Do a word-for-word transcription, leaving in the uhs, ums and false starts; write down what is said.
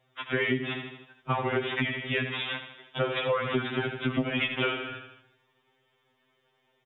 Hey, aber es gibt jetzt das äußerste Zunichte.